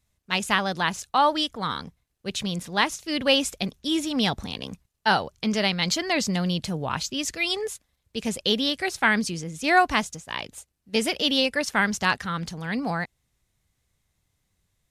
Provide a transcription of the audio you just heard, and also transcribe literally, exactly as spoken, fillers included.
My salad lasts all week long, which means less food waste and easy meal planning. Oh, and did I mention there's no need to wash these greens? Because eighty acres Farms uses zero pesticides. Visit eighty acres farms dot com to learn more.